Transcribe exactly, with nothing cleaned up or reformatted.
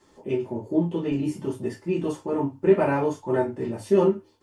El conjunto de ilícitos descritos fueron preparados con antelación